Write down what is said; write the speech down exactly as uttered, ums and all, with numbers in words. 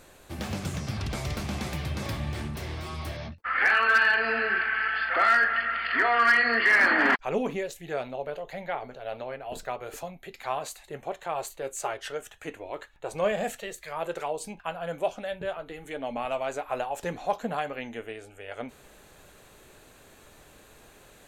Hallo, hier ist wieder Norbert Okenga mit einer neuen Ausgabe von Pitcast, dem Podcast der Zeitschrift Pitwalk. Das neue Heft ist gerade draußen an einem Wochenende, an dem wir normalerweise alle auf dem Hockenheimring gewesen wären.